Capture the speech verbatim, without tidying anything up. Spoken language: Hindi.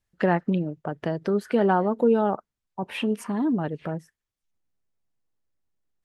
क्रैक नहीं हो पाता है। तो उसके अलावा कोई ऑप्शंस हैं हमारे पास?